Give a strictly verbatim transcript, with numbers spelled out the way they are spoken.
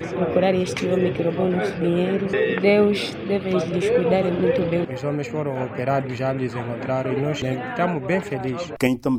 Procurar este homem que roubou nosso dinheiro. Deus deve lhes cuidar muito bem. Os homens foram operados, já lhes encontraram e nós estamos bem felizes. Quem também